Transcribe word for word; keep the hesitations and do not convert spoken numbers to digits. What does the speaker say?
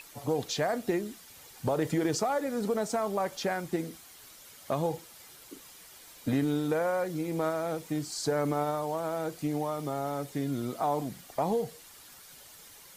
called chanting, but if you recite it, it's going to sound like chanting. Aho. Lillahi ma fi samawati wa ma fil ard. Aho.